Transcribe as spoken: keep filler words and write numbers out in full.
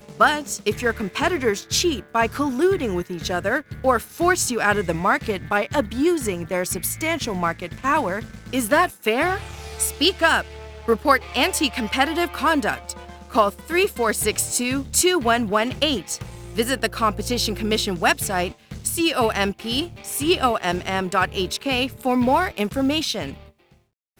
But if your competitors cheat by colluding with each other or force you out of the market by abusing their substantial market power, is that fair? Speak up. Report anti-competitive conduct. Call three four six two, two one one eight. Visit the Competition Commission website, comp com dot h k, for more information.